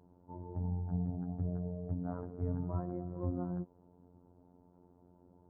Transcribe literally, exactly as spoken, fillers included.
Нам тем манит луна.